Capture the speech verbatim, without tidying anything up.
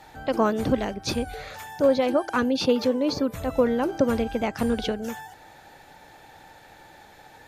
একটা গন্ধ লাগছে। তো যাই হোক, আমি সেই জন্যই শ্যুটটা করলাম তোমাদেরকে দেখানোর জন্য।